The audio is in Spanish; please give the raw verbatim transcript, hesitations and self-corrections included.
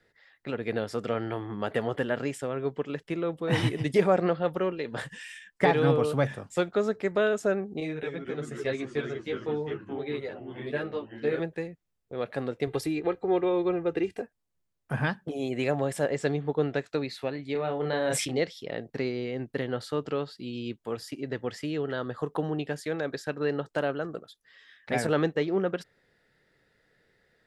Claro que nosotros nos matemos de la risa o algo por el estilo puede llevarnos a problemas. Claro, no, por Pero supuesto. son cosas que pasan y de repente no sé si alguien pierde el tiempo, como que ya, mirando levemente, voy marcando el tiempo, sí, igual como lo hago con el baterista. Ajá. Y digamos, esa, ese mismo contacto visual lleva a una sinergia entre, entre nosotros y por sí, de por sí una mejor comunicación a pesar de no estar hablándonos. Ahí Claro. solamente hay una persona